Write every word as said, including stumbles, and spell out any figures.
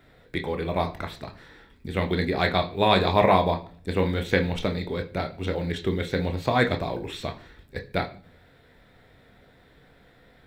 pikoodilla ratkaista. Ja se on kuitenkin aika laaja harava, ja se on myös semmoista, että kun se onnistuu myös semmoisessa aikataulussa, että